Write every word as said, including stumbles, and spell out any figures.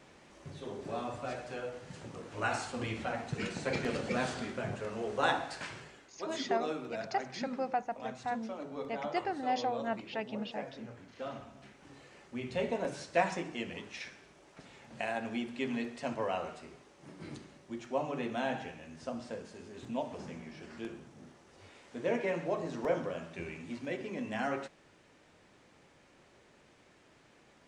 sort of wow factor, the blasphemy factor, the secular blasphemy factor and all that. Słyszę, jak czas przepływa za plecami, jak gdybym leżał nad brzegiem rzeki. We've taken a static image and we've given it temporality, which one would imagine in some senses is not the thing you should do. But there again, what is Rembrandt doing? He's making a narrative